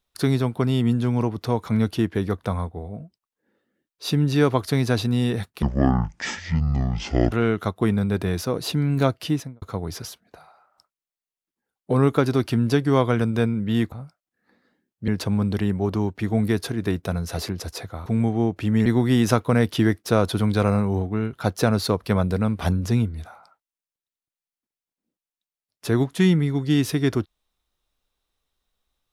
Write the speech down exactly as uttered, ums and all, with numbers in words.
박정희 정권이 민중으로부터 강력히 배격당하고 심지어 박정희 자신이 핵개발 추진 의사를 갖고 있는 데 대해서 심각히 생각하고 있었습니다. 오늘까지도 김재규와 관련된 미과 밀 전문들이 모두 비공개 처리돼 있다는 사실 자체가 국무부 비밀 미국이 이 사건의 기획자, 조종자라는 의혹을 갖지 않을 수 없게 만드는 반증입니다. 제국주의 미국이 세계 도